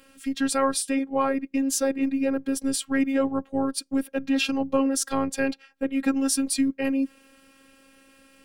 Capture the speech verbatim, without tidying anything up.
features our statewide Inside Indiana Business radio reports with additional bonus content that you can listen to any